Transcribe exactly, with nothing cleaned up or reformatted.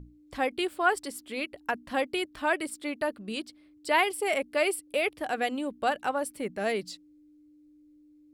Thirty first street आ thirty third स्ट्रीटक बीच चारि सए एकैस एट्थ एवेन्यू पर अवस्थित अछि।